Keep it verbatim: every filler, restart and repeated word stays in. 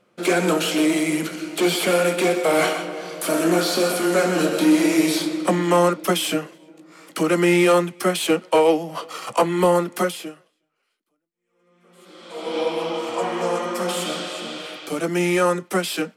Get no sleep, just trying to get by. Finding myself in remedies. I'm under pressure, putting me under pressure. Oh, I'm under pressure. Oh, I'm under pressure, putting me under pressure.